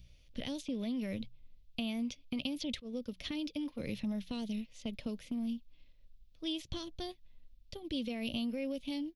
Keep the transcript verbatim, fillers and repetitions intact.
But Elsie lingered, and, in answer to a look of kind inquiry from her father, said coaxingly, "Please, Papa, don't be very angry with him.